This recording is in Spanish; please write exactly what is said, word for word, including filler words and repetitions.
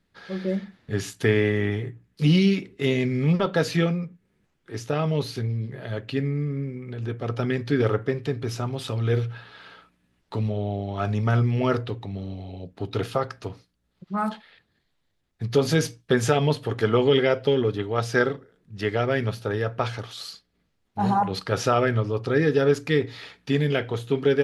ok. Este, y en una ocasión estábamos en- aquí en el departamento y de repente empezamos a oler como animal muerto, como putrefacto. Ajá. Entonces pensamos, porque luego el gato lo llegó a hacer, llegaba y nos traía pájaros, ¿no? Los Ajá. cazaba y nos lo traía. Ya ves que tienen la costumbre de